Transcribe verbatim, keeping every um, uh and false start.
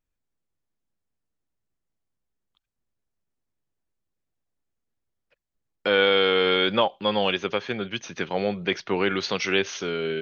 Euh, non, non, non, on les a pas fait. Notre but, c'était vraiment d'explorer Los Angeles, euh,